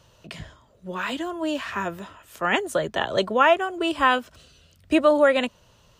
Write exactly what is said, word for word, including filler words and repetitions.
why don't we have friends like that? Like, why don't we have people who are going to